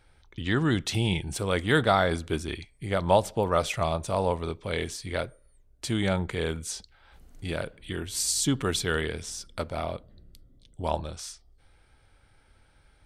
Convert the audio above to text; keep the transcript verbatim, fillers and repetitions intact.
your routine. So like your guy is busy. You got multiple restaurants all over the place. You got two young kids, yet you're super serious about wellness.